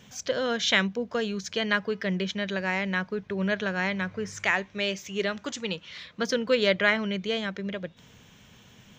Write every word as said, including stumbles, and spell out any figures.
Shampoo का use किया, ना कोई कंडीशनर लगाया, ना कोई टोनर लगाया, ना कोई स्कैल्प में सीरम, कुछ भी नहीं, बस उनको एयर ड्राई होने दिया। यहाँ पे मेरा